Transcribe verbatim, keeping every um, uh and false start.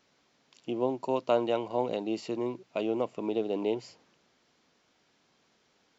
Evon Kow Tang Liang Hong and Lee Seng are you not familiar with the names